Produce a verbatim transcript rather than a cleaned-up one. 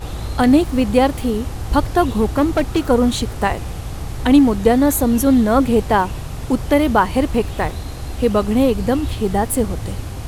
अनेक विद्यार्थी फक्त घोकंपट्टी करून शिकतायत आणि मुद्द्यांना समजून न घेता उत्तरे बाहेर फेकतायत हे बघणे एकदम खेदाचे होते.